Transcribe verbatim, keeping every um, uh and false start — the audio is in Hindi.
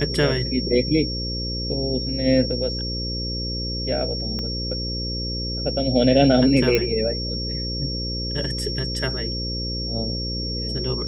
अच्छा तो भाई। उसकी देख ली, तो उसने तो बस क्या बताऊं, बस खत्म होने का नाम नहीं अच्छा ले भाई। रही है भाई मुझसे। अच्छा अच्छा भाई। हाँ, ये है। चलो।